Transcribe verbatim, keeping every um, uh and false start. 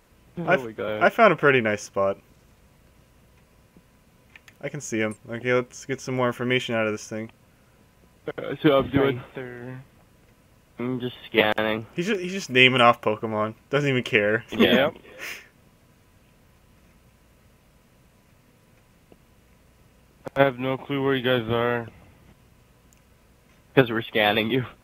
There we go. I found a pretty nice spot. I can see him. Okay, let's get some more information out of this thing. Uh, so I'm doing. I'm just scanning. He's just he's just naming off Pokemon. Doesn't even care. Yeah. I have no clue where you guys are. Because we're scanning you.